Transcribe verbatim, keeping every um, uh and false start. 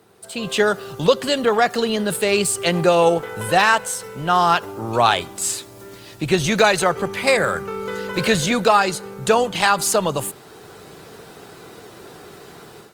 teacher, look them directly in the face and go, that's not right. Because you guys are prepared. Because you guys don't have some of the